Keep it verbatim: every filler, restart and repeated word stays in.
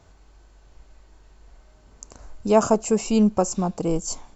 я хочу фильм посмотреть